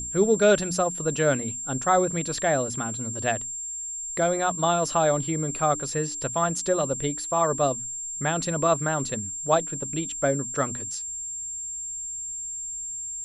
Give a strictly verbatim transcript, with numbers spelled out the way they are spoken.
Who will gird himself for the journey, and try with me to scale this mountain of the dead? Going up miles high on human carcasses, to find still other peaks far above, mountain above mountain, white with the bleached bone of drunkards.